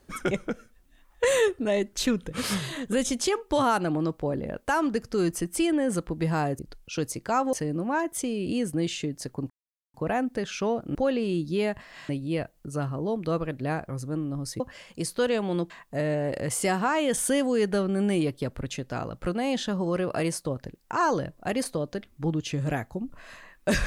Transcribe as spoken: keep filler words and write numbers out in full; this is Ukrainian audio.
Навіть чути. Значить, чим погана монополія? Там диктуються ціни, запобігають, що цікаво, це інновації і знищуються конкуренти, що монополії є, є загалом добре для розвиненого світу. Історія монополії е, сягає сивої давнини, як я прочитала. Про неї ще говорив Арістотель. Але Арістотель, будучи греком,